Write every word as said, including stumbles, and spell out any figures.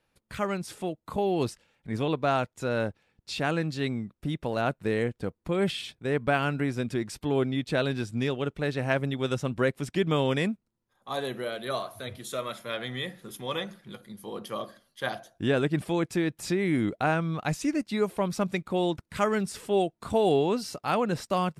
Currents for Cause. And he's all about uh, challenging people out there to push their boundaries and to explore new challenges. Neil, what a pleasure having you with us on Breakfast. Good morning. Hi there, Brad. Yeah, thank you so much for having me this morning. Looking forward to our chat. Yeah, looking forward to it too. Um, I see that you're from something called Currents for Cause. I want to start